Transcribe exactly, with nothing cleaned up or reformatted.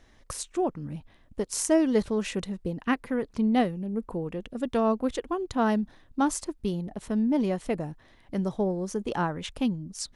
Extraordinary that so little should have been accurately known and recorded of a dog which at one time must have been a familiar figure in the halls of the Irish kings.